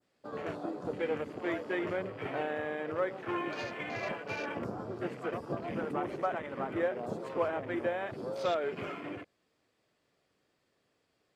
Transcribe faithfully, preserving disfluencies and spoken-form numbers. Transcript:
It's a bit of a speed demon, and Rachel's just uh, back, yeah, she's quite happy there. So